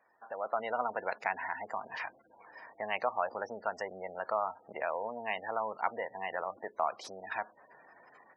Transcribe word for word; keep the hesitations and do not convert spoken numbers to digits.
แต่ว่าตอนนี้เรากำลังปฏิบัติการหาให้ก่อนนะครับยังไงก็ขอให้คุณรัชนีกรใจเย็นแล้วก็เดี๋ยวยังไงถ้าเราอัปเดตยังไงเดี๋ยวเราติดต่ออีกทีนะครับ